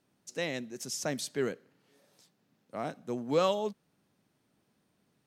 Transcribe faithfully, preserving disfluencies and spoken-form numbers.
Understand, it's the same spirit. Right? The world